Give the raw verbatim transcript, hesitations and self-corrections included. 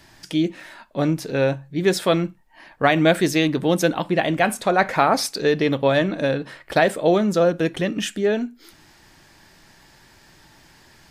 Und äh, wie wir es von Ryan Murphy-Serien gewohnt sind, auch wieder ein ganz toller Cast, äh, den Rollen. Äh, Clive Owen soll Bill Clinton spielen.